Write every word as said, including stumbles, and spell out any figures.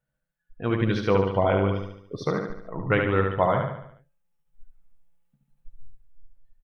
And we can just go apply with, sorry, a regular apply.